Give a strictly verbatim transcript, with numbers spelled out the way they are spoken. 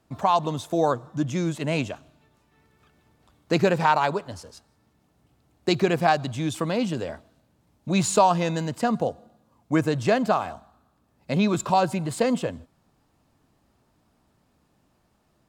problems for the Jews in Asia. They could have had eyewitnesses. They could have had the Jews from Asia there. We saw him in the temple with a Gentile, and he was causing dissension.